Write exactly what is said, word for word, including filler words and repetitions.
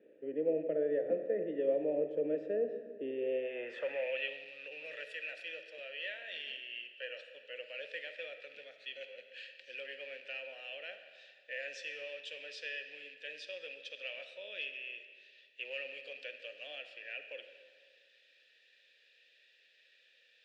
Vinimos un par de días antes y llevamos ocho meses y somos oye, un, unos recién nacidos todavía, y, pero, pero parece que hace bastante más tiempo, ¿eh? Es lo que comentábamos ahora. Eh, han sido ocho meses muy intensos, de mucho trabajo y, y bueno, muy contentos, ¿no? Al final, porque